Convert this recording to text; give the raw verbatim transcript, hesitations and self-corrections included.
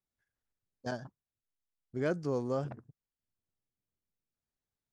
يعني بجد والله.